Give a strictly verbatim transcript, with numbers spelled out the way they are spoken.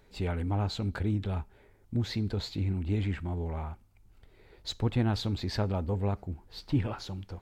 Ciale, mala som krídla, musím to stihnúť, Ježiš ma volá. Spotená som si sadla do vlaku, stihla som to.